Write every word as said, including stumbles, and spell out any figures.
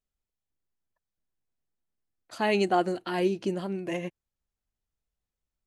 다행히 나는 아이긴 한데.